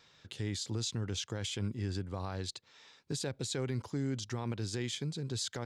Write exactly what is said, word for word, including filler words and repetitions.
In case listener discretion is advised. This episode includes dramatizations and discussion